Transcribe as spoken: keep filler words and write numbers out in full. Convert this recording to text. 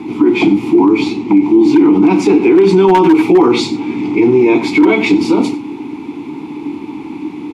friction force equals zero. And that's it. There is no other force in the x direction. So that's